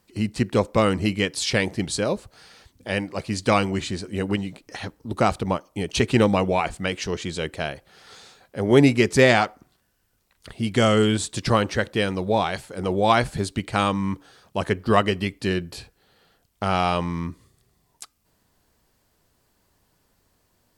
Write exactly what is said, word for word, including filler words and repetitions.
he tipped off Bone, he gets shanked himself. And like his dying wish is, you know, when you have, look after my, you know, check in on my wife, make sure she's okay. And when he gets out, he goes to try and track down the wife, and the wife has become like a drug addicted, um,